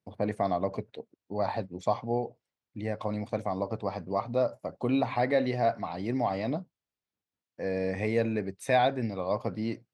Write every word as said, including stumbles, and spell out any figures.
مختلفة عن علاقة واحد وصاحبه، ليها قوانين مختلفة عن علاقة واحد بواحدة، فكل حاجة ليها معايير معينة آه، هي اللي بتساعد إن العلاقة دي